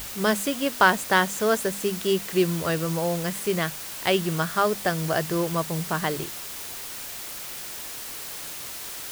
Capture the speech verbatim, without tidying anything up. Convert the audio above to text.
ꯃꯁꯤꯒꯤ pasta sauce ꯑꯁꯤꯒꯤ ꯀ꯭ꯔꯤꯝ ꯑꯣꯏꯕ ꯃꯑꯣꯡ ꯑꯁꯤꯅ ꯑꯩꯒꯤ ꯃꯍꯥꯎ ꯇꯪꯕ ꯑꯗꯨ ꯃꯄꯨꯡ ꯐꯥꯍꯜꯂꯤ꯫